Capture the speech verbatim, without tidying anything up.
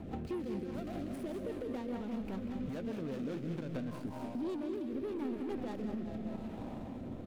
చూడండి, సరికొత్త ధారావాహిక ఎదలు వేల్లో ఇంద్రధనస్సు ఈ నెల ఇరవై నాలుగున ప్రారంభం.